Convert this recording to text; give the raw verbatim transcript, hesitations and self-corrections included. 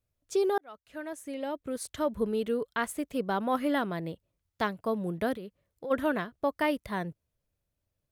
ପ୍ରାଚୀନ ରକ୍ଷଣଶୀଳ ପୃଷ୍ଠଭୂମିରୁ ଆସିଥିବା ମହିଳାମାନେ ତାଙ୍କ ମୁଣ୍ଡରେ ଓଢ଼ଣା ପକାଇଥାନ୍ତି ।